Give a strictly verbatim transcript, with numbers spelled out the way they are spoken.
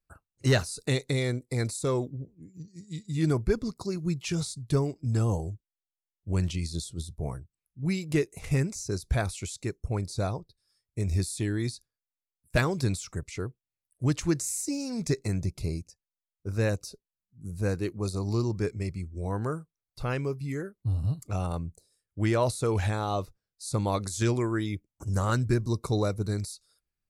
Yes. And, and, and so, you know, biblically, we just don't know when Jesus was born. We get hints, as Pastor Skip points out in his series, found in Scripture, which would seem to indicate that that it was a little bit maybe warmer time of year. Mm-hmm. Um, we also have some auxiliary non-biblical evidence